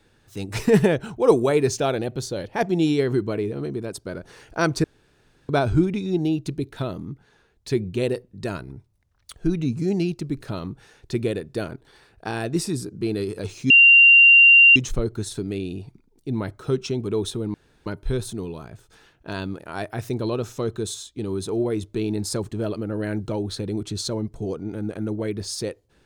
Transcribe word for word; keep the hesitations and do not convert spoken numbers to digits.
I think what a way to start an episode. Happy New Year, everybody. Maybe that's better. Um, to about who do you need to become to get it done? Who do you need to become to get it done? Uh, this has been a, a huge, huge focus for me in my coaching, but also in my personal life. Um, I, I think a lot of focus, you know, has always been in self-development around goal setting, which is so important, and, and the way to set